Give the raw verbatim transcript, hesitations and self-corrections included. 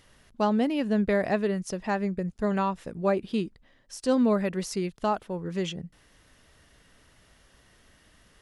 While many of them bear evidence of having been thrown off at white heat, still more had received thoughtful revision.